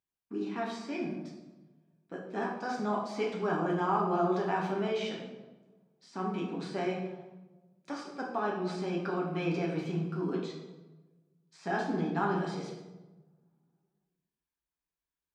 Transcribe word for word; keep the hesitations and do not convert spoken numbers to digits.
We have sinned, but that does not sit well in our world of affirmation. Some people say, doesn't the Bible say God made everything good? Certainly none of us is